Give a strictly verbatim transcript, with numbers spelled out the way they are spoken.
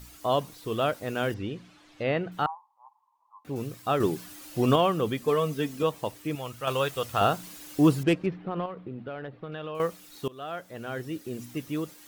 of solar energy N আই নতুন আৰু পুনৰ নৱীকৰণযোগ্য শক্তি মন্ত্ৰালয় তথা উজবেকিস্তানৰ ইণ্টাৰনেশ্যনেলৰ ছ'লাৰ এনাৰ্জি ইনষ্টিটিউট